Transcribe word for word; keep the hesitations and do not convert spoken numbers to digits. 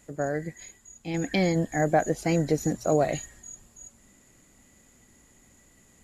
Zuckerberg and are about the same distance away.